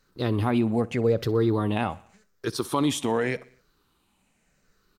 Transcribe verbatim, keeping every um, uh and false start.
and how you worked your way up to where you are now. It's a funny story.